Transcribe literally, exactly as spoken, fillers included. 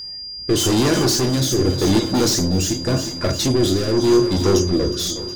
Poseía reseñas sobre películas y música, archivos de audio y dos blogs.